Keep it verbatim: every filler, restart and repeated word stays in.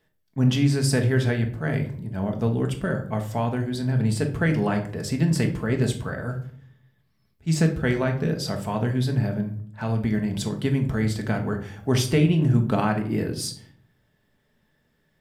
When Jesus said, here's how you pray, you know, the Lord's Prayer, our Father who's in heaven, he said, pray like this. He didn't say, pray this prayer. He said, pray like this, our Father who's in heaven, hallowed be your name. So we're giving praise to God. We're, we're stating who God is.